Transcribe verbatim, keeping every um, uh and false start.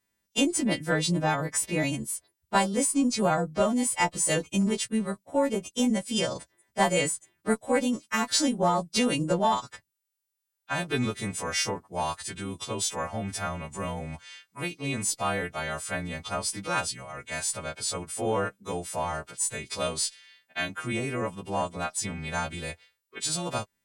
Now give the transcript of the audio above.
intimate version of our experience by listening to our bonus episode in which we recorded in the field, that is, recording actually while doing the walk. I've been looking for a short walk to do close to our hometown of Rome, greatly inspired by our friend Jan-Klaus de Blasio, our guest of episode four, Go Far But Stay Close, and creator of the blog Latium Mirabile, which is all about